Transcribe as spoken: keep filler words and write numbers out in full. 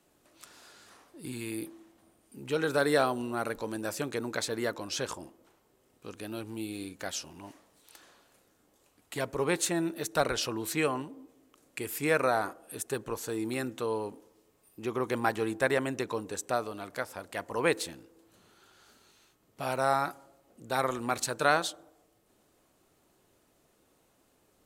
Y yo les daría una recomendación que nunca sería consejo, porque no es mi caso, ¿no? Que aprovechen esta resolución que cierra este procedimiento, yo creo que mayoritariamente contestado en Alcázar, que aprovechen para dar marcha atrás